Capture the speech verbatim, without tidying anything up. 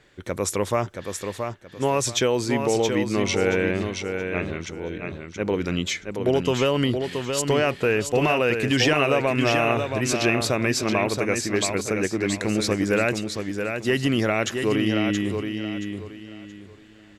Katastrofa, katastrofa. No a asi Chelsea no, bolo Chelsea vidno, že, vidno, že, ja neviem, čo bolo vidno, ja neviem, čo nebolo vidno nič. Nebolo bolo to veľmi, bolo to veľmi stojaté, pomalé. Keď už ja nadávam na Reesa Jamesa a Masona Mounta, tak asi vieš predstaviť, ako ten výkon musel vyzerať. Jediný hráč, ktorý